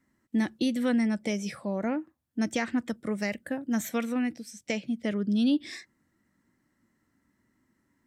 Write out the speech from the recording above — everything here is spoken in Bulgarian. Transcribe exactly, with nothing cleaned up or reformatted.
на идване на тези хора, на тяхната проверка, на свързването с техните роднини.